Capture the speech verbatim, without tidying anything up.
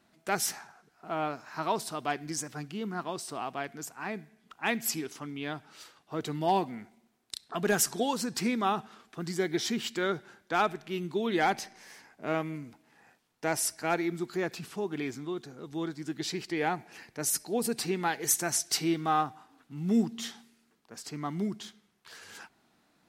das äh, herauszuarbeiten, dieses Evangelium herauszuarbeiten, ist ein, ein Ziel von mir heute Morgen. Aber das große Thema von dieser Geschichte, David gegen Goliath, ähm, das gerade eben so kreativ vorgelesen wird, wurde, diese Geschichte, ja, das große Thema ist das Thema Mut. Das Thema Mut.